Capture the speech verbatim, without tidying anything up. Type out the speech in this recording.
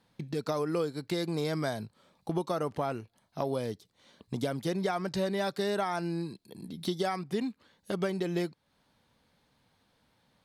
de ka loy ke ke ni men ku bu karo pal awej ni jam chen jam ten ya ke ran ki jam tin e ben de le